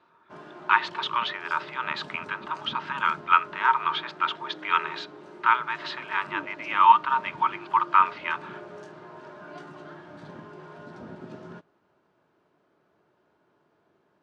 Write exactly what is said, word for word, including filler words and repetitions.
A estas consideraciones que intentamos hacer al plantearnos estas cuestiones, tal vez se le añadiría otra de igual importancia.